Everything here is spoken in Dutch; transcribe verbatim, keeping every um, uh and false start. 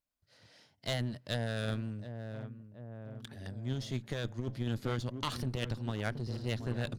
En um, um, uh, Music Group Universal achtendertig miljard. Dus het is echt een, een